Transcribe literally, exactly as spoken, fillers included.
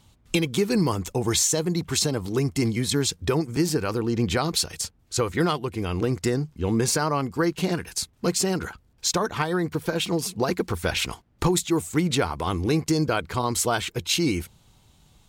In a given month, over seventy percent of LinkedIn users don't visit other leading job sites. So if you're not looking on LinkedIn, you'll miss out on great candidates like Sandra. Start hiring professionals like a professional. Post your free job on linkedin dot com slash achieve